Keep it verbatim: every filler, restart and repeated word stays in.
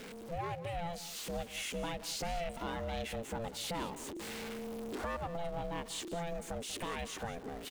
The ideas which might save our nation from itself probably will not spring from skyscrapers.